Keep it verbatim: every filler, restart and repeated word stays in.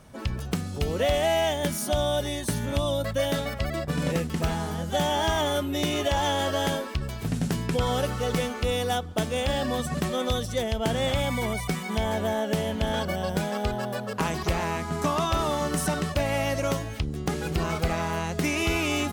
Por eso disfruten de cada mirada, porque el día en que la paguemos no nos llevaremos nada de nada. Allá con San Pedro no habrá